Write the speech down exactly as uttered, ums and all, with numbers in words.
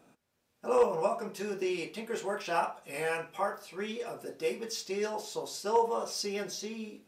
Hello and welcome to the Tinker's Workshop and part three of the David Steele Sosilva C N C